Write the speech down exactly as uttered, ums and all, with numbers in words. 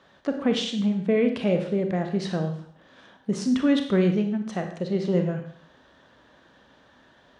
They questioned him very carefully about his health, listened to his breathing and tapped at his liver.